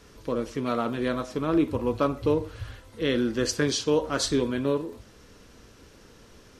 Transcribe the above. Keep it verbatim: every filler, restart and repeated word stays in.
por encima de la media nacional y por lo tanto el descenso ha sido menor.